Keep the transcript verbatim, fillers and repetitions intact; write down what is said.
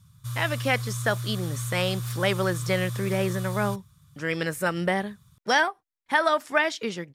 Ever catch yourself eating the same flavorless dinner three days in a row? Dreaming of something better? Well, HelloFresh is your